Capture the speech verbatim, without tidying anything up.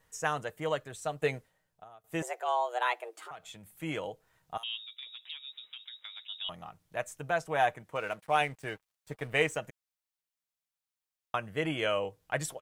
sounds. I feel like there's something uh, physical that I can touch and feel uh, going on. That's the best way I can put it. I'm trying to, to convey something on video. I just want